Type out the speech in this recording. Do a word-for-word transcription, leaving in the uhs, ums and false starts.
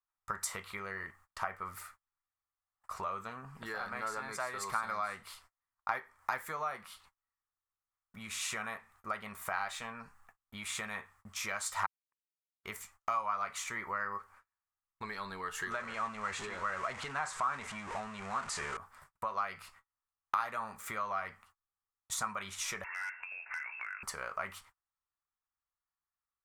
particular type of clothing. If yeah, that makes no, sense. That makes I just kind of like, I I feel like you shouldn't, like in fashion, you shouldn't just have, if, oh, I like streetwear. Let me only wear streetwear. Let me only wear streetwear. Yeah. Like, and that's fine if you only want to. But, like, I don't feel like somebody should have to it. Like,